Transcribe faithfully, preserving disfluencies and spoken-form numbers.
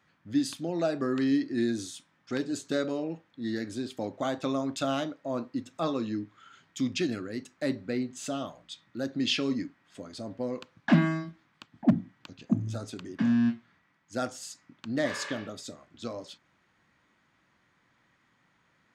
This small library is pretty stable. It exists for quite a long time, and it allows you to generate eight bit sounds. Let me show you. For example, okay, that's a bit. That's nice kind of sound. Those